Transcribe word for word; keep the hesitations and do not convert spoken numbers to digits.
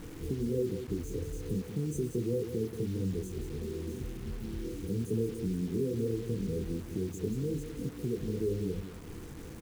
He wrote the precepts and praises the work they tremendously. Antelope New American Navy creates the most accurate model yet.